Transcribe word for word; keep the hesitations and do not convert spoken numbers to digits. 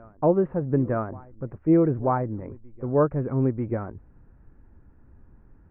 All this has been done, but the field is widening. The work has only begun.